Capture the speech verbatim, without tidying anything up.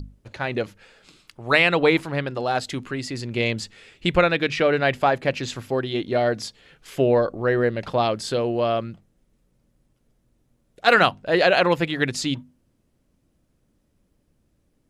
kind of ran away from him in the last two preseason games. He put on a good show tonight, five catches for forty-eight yards for Ray Ray McCloud. So, um, I don't know. I, I don't think you're going to see